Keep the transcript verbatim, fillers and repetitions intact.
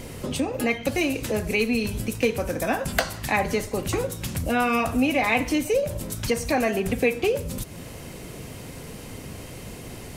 కొంచెం, లేకపోతే gravy thick అయిపోతుంది కదా, యాడ్ చేసుకోవచ్చు. మీరు యాడ్ చేసి జస్ట్ అలా లిడ్ పెట్టి